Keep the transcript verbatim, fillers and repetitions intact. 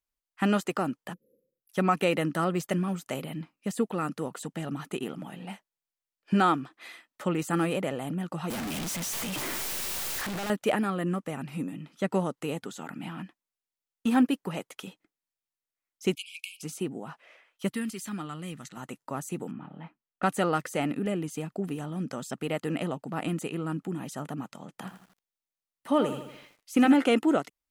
Hän nosti kantta, ja makeiden talvisten mausteiden ja suklaan tuoksu pelmahti ilmoille. Nam, Polly sanoi edelleen melko hajamielisesti. Hän väläytti Annalle nopean hymyn ja kohotti etusormeaan. Ihan pikkuhetki. Sitten käänsi sivua ja työnsi samalla leivoslaatikkoa sivummalle, katsellakseen ylellisiä kuvia Lontoossa pidetyn elokuva ensi-illan punaiselta matolta. Polly, sinä melkein pudotit.